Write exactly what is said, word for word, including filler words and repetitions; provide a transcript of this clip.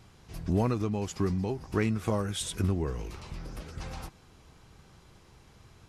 one of the most remote rainforests in the world.